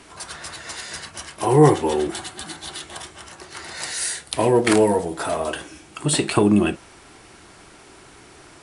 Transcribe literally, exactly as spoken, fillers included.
Horrible. Horrible, horrible card. What's it called anyway?